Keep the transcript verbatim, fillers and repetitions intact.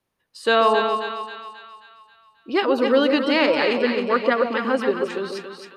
So yeah, it was a really good day. I even worked out with my husband, which was